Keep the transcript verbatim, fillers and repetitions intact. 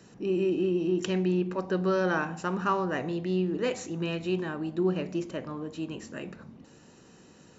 it it it it can be portable lah somehow like maybe let's imagine ah we do have this technology next time